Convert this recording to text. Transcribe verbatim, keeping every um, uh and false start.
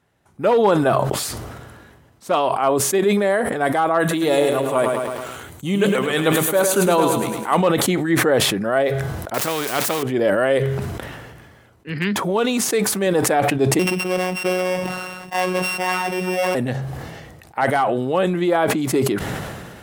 No one knows. So I was sitting there, and I got R G A, and I was like, you know, and the professor knows me. I'm going to keep refreshing, right? I told you, I told you that, right? Mm-hmm. twenty-six minutes after the ticket went on sale, and I got one V I P ticket.